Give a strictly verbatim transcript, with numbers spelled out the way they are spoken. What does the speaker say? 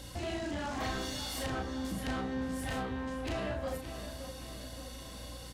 You know how, so, so, so beautiful.